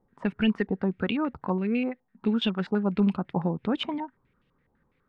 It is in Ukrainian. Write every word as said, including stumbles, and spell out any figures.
Це, в принципі, той період, коли дуже важлива думка твого оточення,